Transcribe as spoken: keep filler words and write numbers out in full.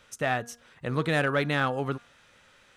stats, and looking at it right now over the